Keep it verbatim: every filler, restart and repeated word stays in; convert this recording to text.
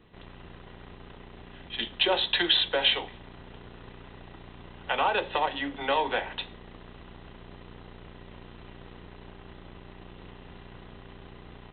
She's just too special. And I'd have thought you'd know that.